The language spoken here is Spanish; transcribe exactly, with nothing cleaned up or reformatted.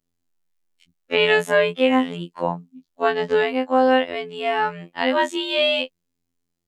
Pero sabía que era rico. Cuando estuve en Ecuador vendía algo así